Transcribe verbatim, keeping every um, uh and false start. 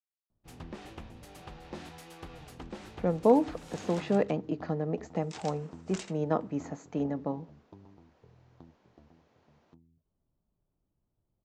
From both a social and economic standpoint, this may not be sustainable.